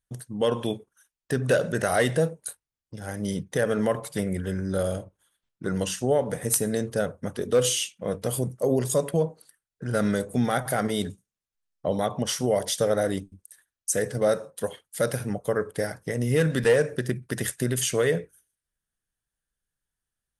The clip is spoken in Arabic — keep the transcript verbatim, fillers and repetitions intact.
ممكن برضو تبدأ بدعايتك، يعني تعمل ماركتينج لل للمشروع، بحيث ان انت ما تقدرش تاخد اول خطوة إلا لما يكون معاك عميل او معاك مشروع تشتغل عليه. ساعتها بقى تروح فاتح المقر بتاعك. يعني هي البدايات بت- بتختلف شوية.